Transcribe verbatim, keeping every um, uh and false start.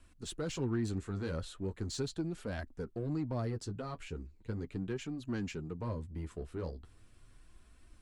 The special reason for this will consist in the fact that only by its adoption can the conditions mentioned above be fulfilled.